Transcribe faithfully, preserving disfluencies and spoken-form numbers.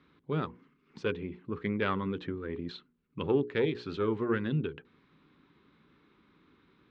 "Well," said he, looking down on the two ladies, "the whole case is over and ended."